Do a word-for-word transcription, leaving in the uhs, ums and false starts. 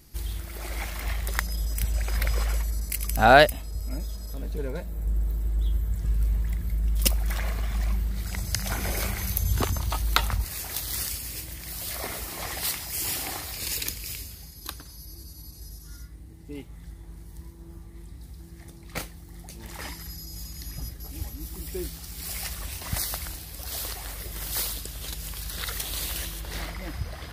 Đấy. Đấy, con này chưa được đấy. Gì?